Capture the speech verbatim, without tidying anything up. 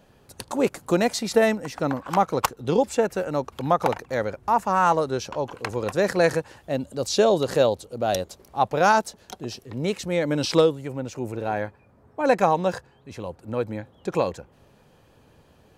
Quick Connect systeem, dus je kan hem makkelijk erop zetten en ook makkelijk er weer afhalen, dus ook voor het wegleggen. En datzelfde geldt bij het apparaat, dus niks meer met een sleuteltje of met een schroevendraaier, maar lekker handig, dus je loopt nooit meer te kloten.